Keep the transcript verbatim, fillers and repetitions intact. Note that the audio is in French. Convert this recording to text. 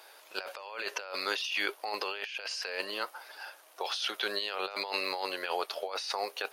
La parole est à Monsieur André Chassaigne, pour soutenir l'amendement numéro trois cent quatorze.